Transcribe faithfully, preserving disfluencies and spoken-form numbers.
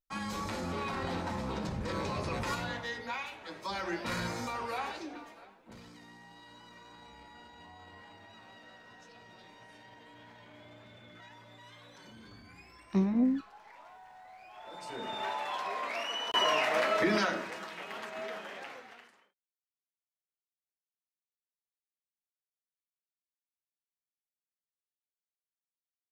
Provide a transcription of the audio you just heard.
It was a Friday night, if I remember right. Mhm. Vielen Dank.